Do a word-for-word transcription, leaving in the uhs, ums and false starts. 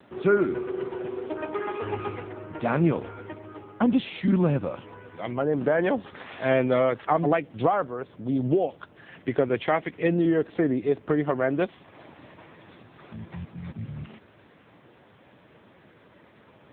Two. Daniel. And a shoe leather. My name is Daniel, and uh, I'm like drivers. We walk because the traffic in New York City is pretty horrendous.